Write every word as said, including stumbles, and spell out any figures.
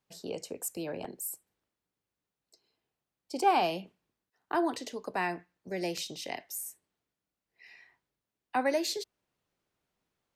here to experience. Today, I want to talk about relationships. A relationship